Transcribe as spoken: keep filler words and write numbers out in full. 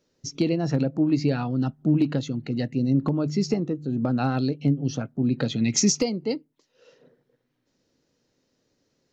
quieren hacerle publicidad a una publicación que ya tienen como existente, entonces van a darle en usar publicación existente.